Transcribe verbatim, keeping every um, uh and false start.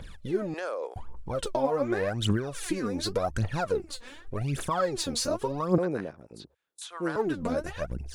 You know what are a man's real feelings about the heavens when he finds himself alone in the heavens, surrounded by the heavens.